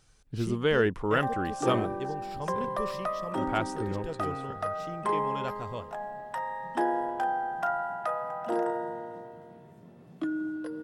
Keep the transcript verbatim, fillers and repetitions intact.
It is a very peremptory summons. Pass the note to his friend.